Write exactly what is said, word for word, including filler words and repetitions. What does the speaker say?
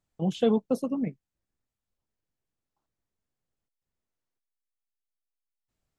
সমস্যায় ভুগতেছো তুমি?